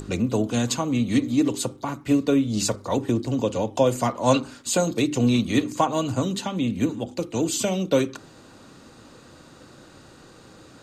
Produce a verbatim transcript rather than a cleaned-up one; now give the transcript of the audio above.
領導嘅參議院以六十八票對二十九票通過咗該法案。相比眾議院，法案響參議院獲得到相對